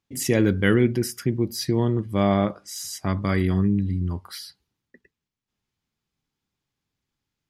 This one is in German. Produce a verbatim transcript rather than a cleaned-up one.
Die initiale Barrel-Distribution war Sabayon Linux.